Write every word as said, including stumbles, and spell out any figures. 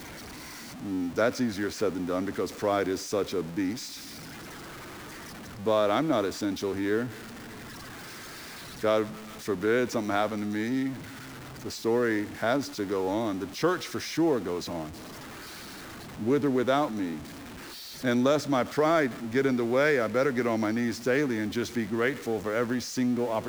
That's easier said than done because pride is such a beast. But I'm not essential here. God forbid something happened to me. The story has to go on. The church for sure goes on, with or without me. Unless my pride get in the way, I better get on my knees daily and just be grateful for every single opportunity.